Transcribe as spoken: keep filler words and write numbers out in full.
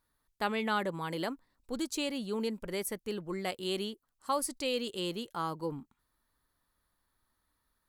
தமிழ்நாடு மாநிலம், புதுச்சேரி யூனியன் பிரதேசத்தில் உள்ள ஏரி ஹௌசுட்டேரி ஏரி ஆகும்.